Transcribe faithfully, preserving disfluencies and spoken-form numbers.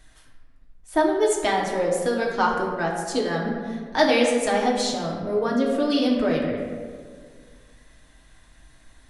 Some of his bands were of silver cloth with ruts to them, others, as I have shown, were wonderfully embroidered.